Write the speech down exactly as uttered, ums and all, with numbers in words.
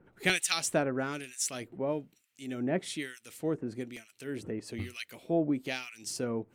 we kind of toss that around, and it's like, well, you know, next year the fourth is going to be on a Thursday, so you're like a whole week out, and so